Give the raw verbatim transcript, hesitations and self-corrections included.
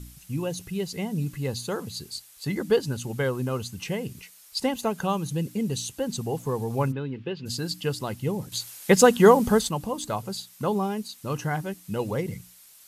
U S P S and U P S services, so your business will barely notice the change. Stamps dot com has been indispensable for over one million businesses just like yours. It's like your own personal post office. No lines, no traffic, no waiting.